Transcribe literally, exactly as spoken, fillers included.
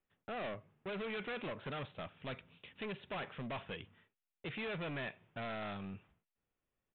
Oh, where's all your dreadlocks and other stuff? Like, think of Spike from Buffy. If you ever met um,